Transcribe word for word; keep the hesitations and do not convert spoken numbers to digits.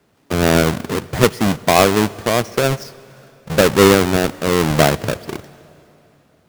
uh, Pepsi bottling process, but they are not owned by Pepsi.